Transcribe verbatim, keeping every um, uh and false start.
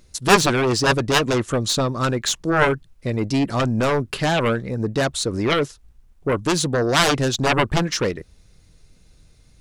This visitor is evidently from some unexplored and indeed unknown cavern in the depths of the earth where visible light has never penetrated.